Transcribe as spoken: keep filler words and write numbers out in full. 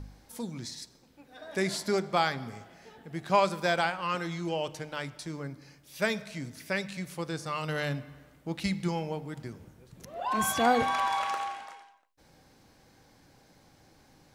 foolish. They stood by me. And because of that, I honor you all tonight, too. And thank you. Thank you for this honor. And we'll keep doing what we're doing. Let's start.